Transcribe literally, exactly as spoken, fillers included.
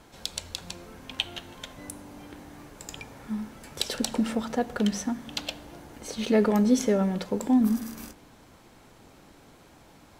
Un petit truc confortable comme ça. Si je l'agrandis, c'est vraiment trop grand, non ?